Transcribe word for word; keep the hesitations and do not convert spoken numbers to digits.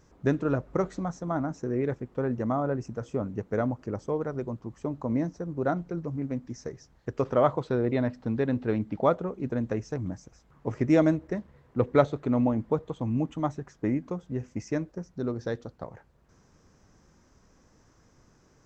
Dentro de las próximas semanas se deberá efectuar el llamado a la licitación y esperamos que las obras de construcción comiencen durante el dos mil veintiséis. Estos trabajos se deberían extender entre veinticuatro y treinta y seis meses. Objetivamente, los plazos que nos hemos impuesto son mucho más expeditos y eficientes de lo que se ha hecho hasta ahora.